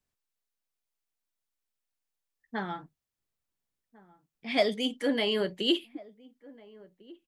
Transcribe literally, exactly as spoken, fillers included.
हाँ। हाँ। हेल्दी तो नहीं होती। हेल्दी तो नहीं होती।